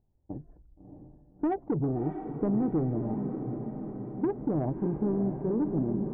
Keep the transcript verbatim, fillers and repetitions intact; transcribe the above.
First of all, the middle layer. This layer contains the ligaments